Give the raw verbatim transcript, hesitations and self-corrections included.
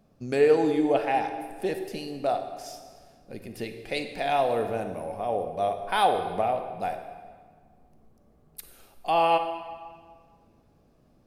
mail you a hat, fifteen bucks. They can take PayPal or Venmo. How about, how about that? Uh,